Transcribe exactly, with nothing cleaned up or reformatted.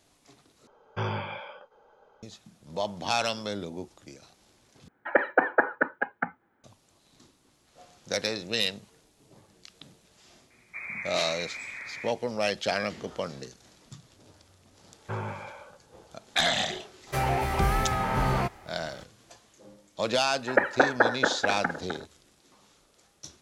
Babbharambhe Lagukriya. That has been uh, spoken by Chanakya Pandit. Ajajrithi Mani Shraddhe